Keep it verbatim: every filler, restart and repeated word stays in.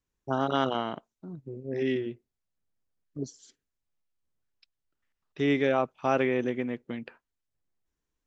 हाँ वही। उस ठीक है, आप हार गए लेकिन एक पॉइंट।